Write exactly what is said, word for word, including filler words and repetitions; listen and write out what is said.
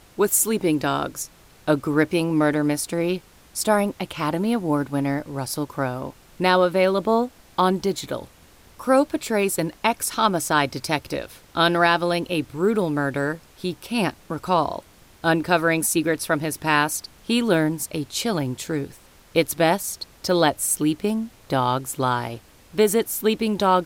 with Sleeping Dogs, a gripping murder mystery starring Academy Award winner Russell Crowe. Now available on digital. Crowe portrays an ex-homicide detective unraveling a brutal murder he can't recall. Uncovering secrets from his past, he learns a chilling truth. It's best to let sleeping dogs lie. Visit sleeping dog